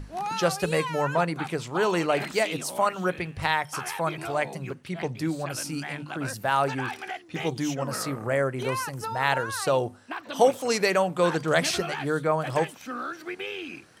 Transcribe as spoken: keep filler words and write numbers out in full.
just to make more money, because really, like, yeah, it's fun ripping packs, it's fun collecting, but people do want to see increased value. People do want to see rarity. Those things matter. So hopefully they don't go the direction that you're going. Hope